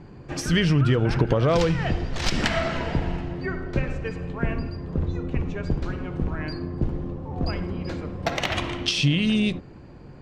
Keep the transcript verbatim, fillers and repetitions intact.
Свяжу девушку, пожалуй. Чи...